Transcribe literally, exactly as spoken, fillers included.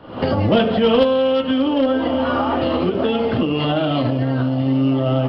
What you're doing with the clown like